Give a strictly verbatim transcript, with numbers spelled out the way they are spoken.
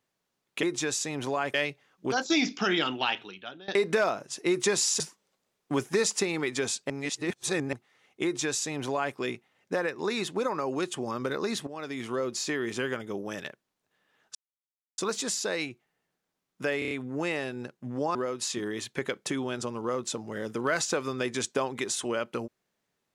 It just seems like a with, that seems pretty unlikely, doesn't it? It does. It just with this team, it just and it just seems likely that at least we don't know which one, but at least one of these road series they're going to go win it. So let's just say they win one road series, pick up two wins on the road somewhere. The rest of them they just don't get swept.